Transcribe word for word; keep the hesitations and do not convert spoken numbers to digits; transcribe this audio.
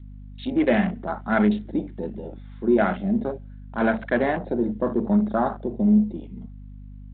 Si diventa unrestricted free agent alla scadenza del proprio contratto con un team.